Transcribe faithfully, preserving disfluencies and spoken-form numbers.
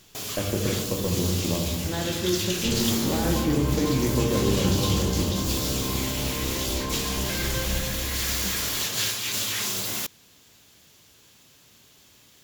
Jako prispôsobilosti vaše. Najväčšie úspechy? Najväčšie úspechy vypočajú na úspechy.